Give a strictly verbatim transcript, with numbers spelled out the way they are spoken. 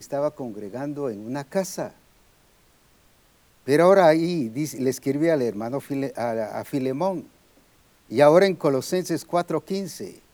estaba congregando en una casa. Pero ahora ahí dice, le escribí al hermano File, a, a Filemón, y ahora en Colosenses cuatro quince,